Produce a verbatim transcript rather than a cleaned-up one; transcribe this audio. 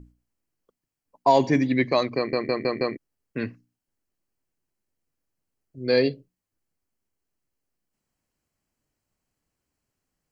altı yedi gibi kanka. Hı. Ney?